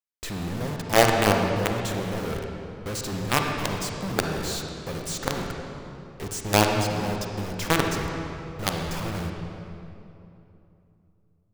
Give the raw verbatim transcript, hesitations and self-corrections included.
To unite all men one to another, resting not upon its bitterness, but its strength. Its laws met in eternity, not in time.